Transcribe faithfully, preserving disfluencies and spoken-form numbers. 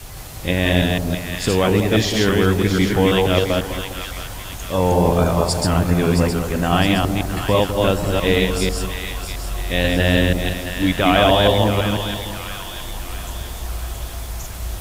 And so I think this year we're going to be boiling up at, oh, I lost count, I think it was like nine, twelve plus eggs, and then we die all of them.